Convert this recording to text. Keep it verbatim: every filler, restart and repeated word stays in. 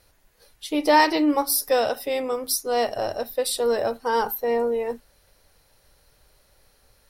She died in Moscow a few months later, officially of heart failure.